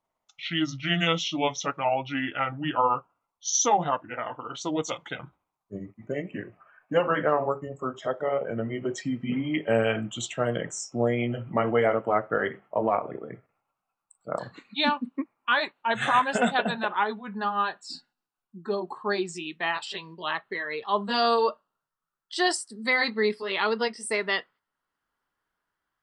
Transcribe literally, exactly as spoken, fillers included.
She is a genius. She loves technology, and we are so happy to have her. So what's up, Kim? Thank you. Thank you. Yeah, right now I'm working for Tekka and Amoeba T V and just trying to explain my way out of BlackBerry a lot lately. So yeah, I, I promised Kevin that I would not go crazy bashing BlackBerry. Although, just very briefly, I would like to say that